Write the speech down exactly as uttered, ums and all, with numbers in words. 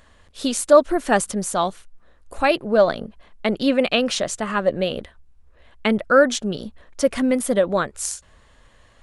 He still professed himself quite willing and even anxious to have it made, and urged me to commence it at once.